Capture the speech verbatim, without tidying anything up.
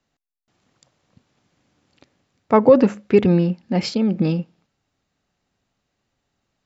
погода в перми на семь дней